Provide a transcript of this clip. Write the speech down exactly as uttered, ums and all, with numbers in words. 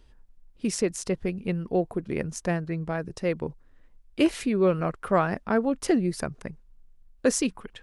he said, stepping in awkwardly and standing by the table. "If you will not cry, I will tell you something. A secret."